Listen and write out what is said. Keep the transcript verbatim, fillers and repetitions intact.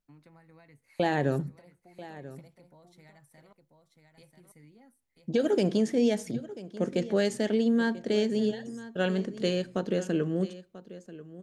claro. Yo creo que en quince días sí, porque puede ser Lima tres días, realmente tres, cuatro días a lo mucho.